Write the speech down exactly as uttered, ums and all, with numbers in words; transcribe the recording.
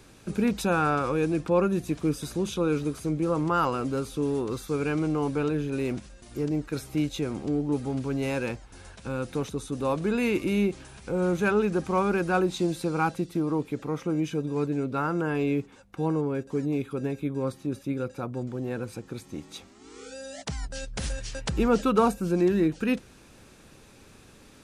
Priča o jednoj porodici koju su slušali još dok sam bila mala, da su svojevremeno obeležili jednim krstićem u uglu bombonjere to što su dobili i želeli da provere da li će im se vratiti u ruke. Prošlo je više od godinu dana i ponovo je kod njih od nekih gostiju stigla ta bombonjera sa krstićem. Ima tu dosta zanimljivih priča.